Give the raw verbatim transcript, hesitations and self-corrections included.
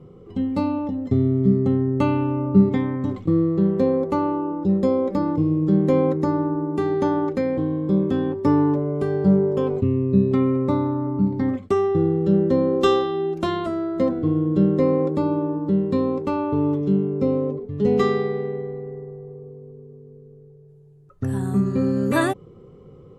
Come